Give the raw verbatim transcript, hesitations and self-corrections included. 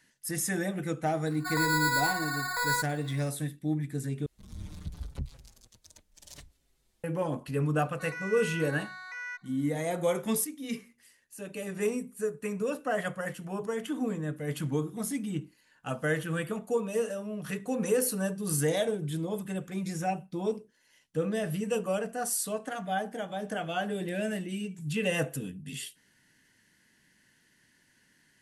sei se você lembra que eu tava ali querendo mudar, né, da- dessa área de relações públicas aí que eu. Bom, eu queria mudar para tecnologia, né? E aí agora eu consegui. Só que aí vem, tem duas partes, a parte boa e a parte ruim, né? A parte boa que eu consegui. A parte ruim é que é um, come, é um recomeço, né? Do zero, de novo, aquele aprendizado todo. Então minha vida agora tá só trabalho, trabalho, trabalho, olhando ali direto, bicho.